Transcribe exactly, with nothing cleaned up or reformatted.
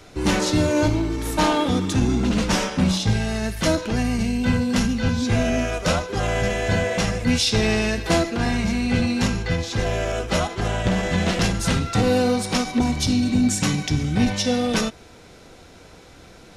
Share the blame, share the blame. Some tales of my cheating seem to reach your